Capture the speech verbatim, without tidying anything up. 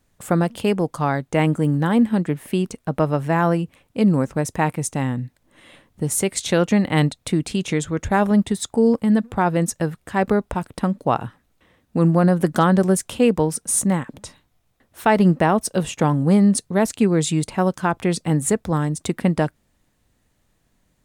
from a cable car dangling nine hundred feet above a valley in northwest Pakistan. The six children and two teachers were traveling to school in the province of Khyber Pakhtunkhwa when one of the gondola's cables snapped. Fighting bouts of strong winds, rescuers used helicopters and zip lines to conduct